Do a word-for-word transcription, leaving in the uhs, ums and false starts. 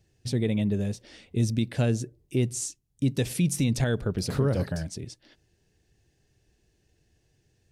are getting into this is because it's it defeats the entire purpose of Correct. cryptocurrencies.